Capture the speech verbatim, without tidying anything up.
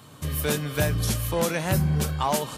Fun wens voor hem al